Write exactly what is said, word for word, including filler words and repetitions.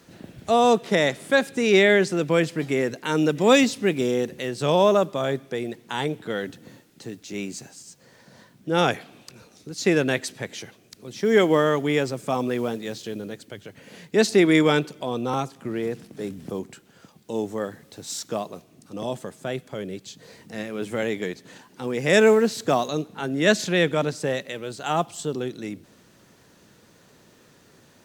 Okay, fifty years of the Boys Brigade, and the Boys Brigade is all about being anchored to Jesus. Now, let's see the next picture. I'll show you where we as a family went yesterday in the next picture. Yesterday we went on that great big boat over to Scotland, and all for five pounds each. Uh, it was very good. And we headed over to Scotland, and yesterday I've got to say it was absolutely